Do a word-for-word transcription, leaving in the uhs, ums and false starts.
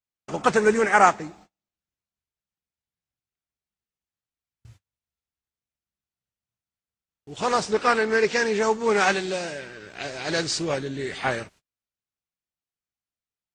وقتل مليون عراقي. وخلاص لقانا الامريكان يجاوبونا على على السؤال اللي حاير.